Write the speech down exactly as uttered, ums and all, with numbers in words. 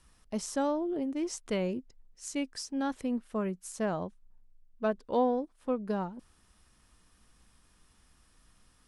A soul in this state seeks nothing for itself, but all for God.